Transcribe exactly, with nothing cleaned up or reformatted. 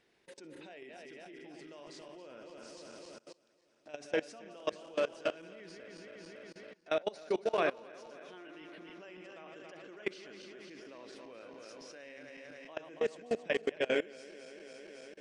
often paid to people's last words. Uh, so some last words are amusing. Uh, Oscar Wilde apparently complained about the decoration with his last words, saying, either this wallpaper goes,